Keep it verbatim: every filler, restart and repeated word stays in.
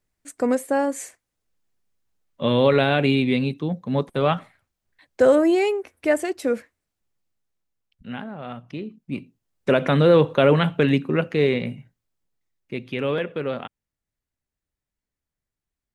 ¿Cómo estás? Hola Ari, bien, ¿y tú? ¿Cómo te va? ¿Todo bien? ¿Qué has hecho? Nada, aquí y tratando de buscar unas películas que, que quiero ver, pero